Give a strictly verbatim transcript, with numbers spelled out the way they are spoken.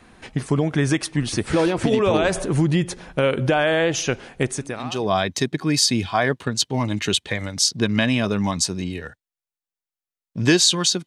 Il faut donc les expulser. Florian Pour Philippot. Le reste, vous dites euh, Daesh, et cetera. In July, typically see higher principal and interest payments than many other months of the year. This source of